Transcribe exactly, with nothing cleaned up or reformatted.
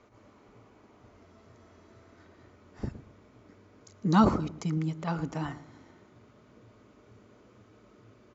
нахуй ты мне тогда